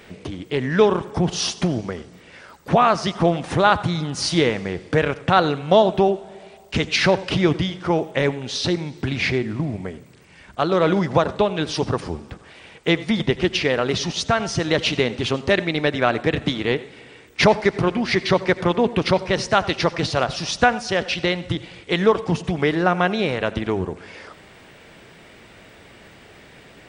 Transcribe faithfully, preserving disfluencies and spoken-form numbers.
e lor costume, quasi conflati insieme per tal modo che ciò ch'io dico è un semplice lume. Allora lui guardò nel suo profondo e vide che c'era le sustanze e le accidenti, sono termini medievali per dire ciò che produce, ciò che è prodotto, ciò che è stato e ciò che sarà, sustanze e accidenti e lor costume e la maniera di loro.